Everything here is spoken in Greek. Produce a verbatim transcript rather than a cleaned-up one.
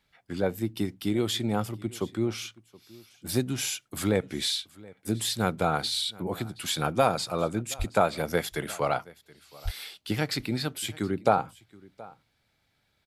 Δηλαδή και κυρίως είναι άνθρωποι τους οποίους δεν τους βλέπεις, δεν τους συναντάς, όχι δεν τους συναντάς, αλλά δεν τους κοιτάς για δεύτερη φορά. Και είχα ξεκινήσει από το Securitas.